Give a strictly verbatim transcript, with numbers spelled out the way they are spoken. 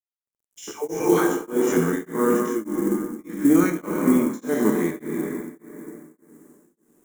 Social isolation refers to the feeling of being segregated